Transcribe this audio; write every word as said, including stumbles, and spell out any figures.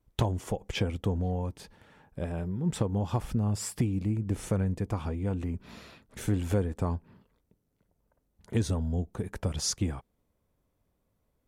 tonfoq b'ċertu mod, insomma ħafna stili differenti ta' ħajja li fil-verità iżommuk iktar skjab.